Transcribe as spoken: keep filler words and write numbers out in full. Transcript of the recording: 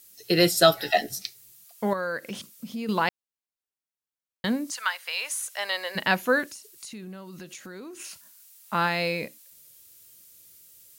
It is self-defense. Or he, he lied to my face, and in an effort to know the truth, I